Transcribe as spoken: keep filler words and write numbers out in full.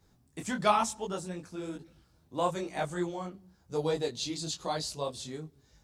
If your gospel doesn't include loving everyone the way that Jesus Christ loves you,